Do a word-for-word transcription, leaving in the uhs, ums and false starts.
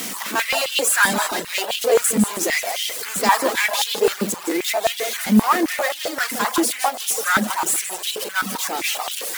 having it be silent, like maybe play some music, these guys will actually be able to hear each other, and more importantly, like I just want these broadcasts to be picking up the trash talk.